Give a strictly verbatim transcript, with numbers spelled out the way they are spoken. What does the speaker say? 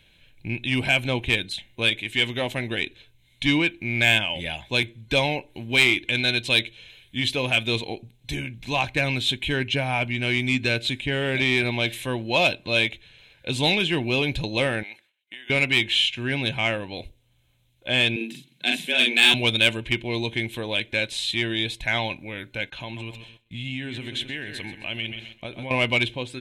You have no kids. Like, if you have a girlfriend, great. Do it now. Yeah. Like, don't wait. And then it's like, you still have those, oh, dude, lock down the secure job. You know, you need that security. And I'm like, for what? Like, as long as you're willing to learn, you're going to be extremely hireable. And I feel like now more than ever, people are looking for, like, that serious talent where that comes with years of experience. I mean, one of my buddies posted